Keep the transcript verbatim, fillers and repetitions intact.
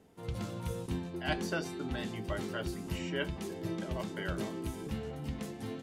Access the menu by pressing Shift and up arrow.